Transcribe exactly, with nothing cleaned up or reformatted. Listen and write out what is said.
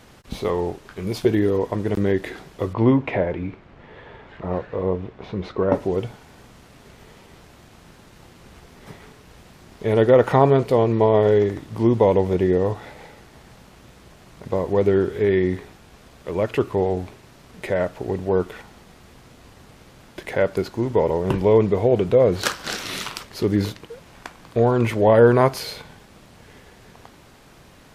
So in this video I'm going to make a glue caddy out of some scrap wood. And I got a comment on my glue bottle video about whether a electrical cap would work to cap this glue bottle, and lo and behold it does. So these orange wire nuts